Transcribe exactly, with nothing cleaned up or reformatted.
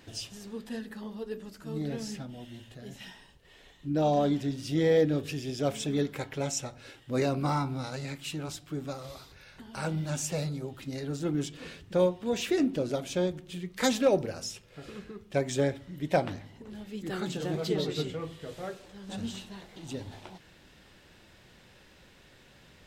Z butelką wody pod kołdrą. Niesamowite. No i to gdzie, no przecież zawsze wielka klasa. Moja mama, jak się rozpływała. Anna Seniuk, nie rozumiesz? To było święto zawsze, każdy obraz. Także witamy. No witam, witam, cieszę się. Tak? Cześć, idziemy.